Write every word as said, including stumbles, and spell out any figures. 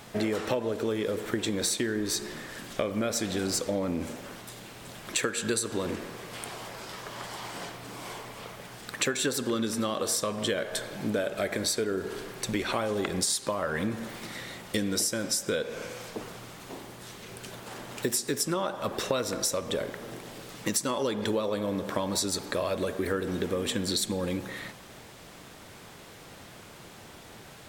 idea publicly of preaching a series of messages on church discipline. Church discipline is not a subject that I consider to be highly inspiring, in the sense that it's it's not a pleasant subject. It's not like dwelling on the promises of God like we heard in the devotions this morning.